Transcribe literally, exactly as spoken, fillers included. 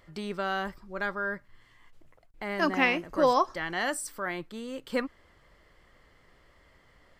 diva, whatever. And okay, then, of cool. course, Dennis, Frankie, Kim.